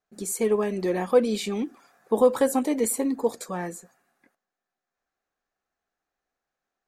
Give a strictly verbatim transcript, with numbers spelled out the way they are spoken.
qui s'éloignent de la religion pour représenter des scènes courtoises.